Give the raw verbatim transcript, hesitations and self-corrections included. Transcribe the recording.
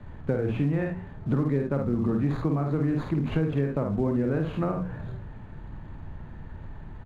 w Tereszynie, drugi etap był w Grodzisku Mazowieckim, trzeci etap było Nieleszno.